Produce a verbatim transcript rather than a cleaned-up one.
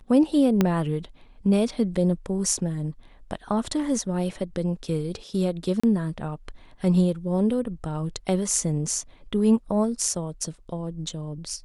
When he had married, Ned had been a postman, but after his wife had been killed, he had given that up, and he had wandered about ever since, doing all sorts of odd jobs.